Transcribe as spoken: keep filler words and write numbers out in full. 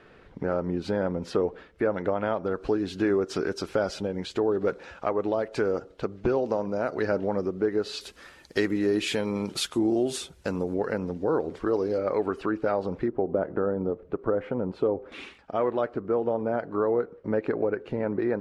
uh, museum. And so if you haven't gone out there, please do. It's a, it's a fascinating story. But I would like to, to build on that. We had one of the biggest aviation schools in the in the world, really, uh, over three thousand people back during the Depression. And so I would like to build on that, grow it, make it what it can be. And